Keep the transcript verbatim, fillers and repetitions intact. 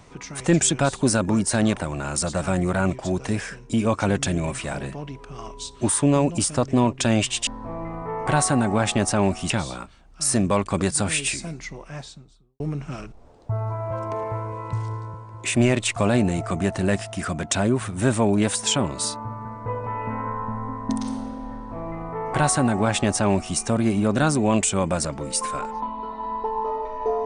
W tym przypadku zabójca nie stał na zadawaniu ran kłutych i okaleczeniu ofiary. Usunął istotną część. Prasa nagłaśnia całą historię ciała, symbol kobiecości. Śmierć kolejnej kobiety lekkich obyczajów wywołuje wstrząs. Prasa nagłaśnia całą historię i od razu łączy oba zabójstwa.